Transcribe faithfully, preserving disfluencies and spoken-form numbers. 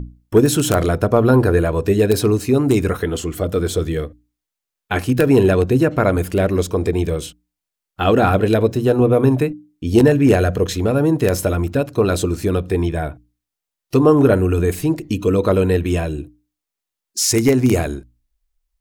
Puedes usar la tapa blanca de la botella de solución de hidrógeno sulfato de sodio. Agita bien la botella para mezclar los contenidos. Ahora abre la botella nuevamente y llena el vial aproximadamente hasta la mitad con la solución obtenida. Toma un gránulo de zinc y colócalo en el vial. Sella el vial.